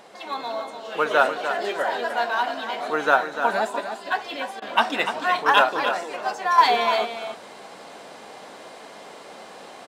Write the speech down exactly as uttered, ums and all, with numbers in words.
What is that? What is that? Akiです。Akiです。What is that? こちら、えー